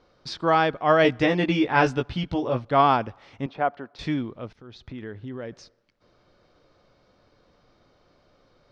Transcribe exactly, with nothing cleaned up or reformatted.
describe our identity as the people of God. In chapter two of First Peter, he writes,